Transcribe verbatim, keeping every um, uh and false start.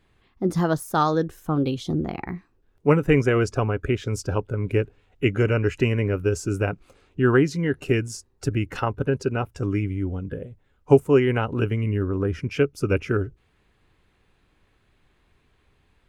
and to have a solid foundation there. One of the things I always tell my patients to help them get a good understanding of this is that you're raising your kids to be competent enough to leave you one day. Hopefully you're not living in your relationship so that you're